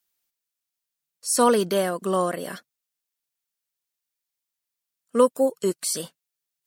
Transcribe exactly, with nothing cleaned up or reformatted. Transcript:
Soli Deo Gloria. Luku yksi.